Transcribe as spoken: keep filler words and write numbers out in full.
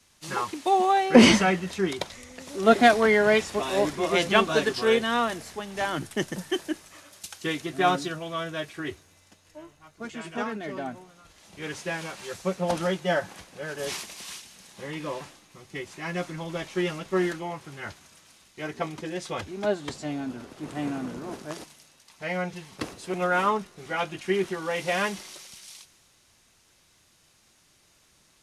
No. Boy! Right beside the tree. Look at where you're right. Oh, okay, jump to the tree now and swing down. Jay, get down so you're holding on to that tree. Push his foot in there, Don. You gotta stand up. Your foothold right there. There it is. There you go. Okay, stand up and hold that tree and look where you're going from there. You gotta come to this one. You must just hang on to, keep hanging on to the rope, right? Hang on to, swing around and grab the tree with your right hand.